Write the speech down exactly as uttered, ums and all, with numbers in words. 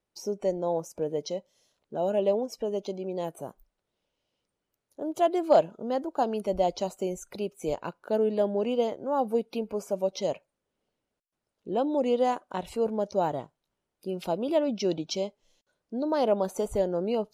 sute nouăsprezece, la orele unsprezece dimineața. Într-adevăr, îmi aduc aminte de această inscripție, a cărui lămurire nu a avut timpul să vă cer. Lămurirea ar fi următoarea. Din familia lui Giudice nu mai rămăsese în o mie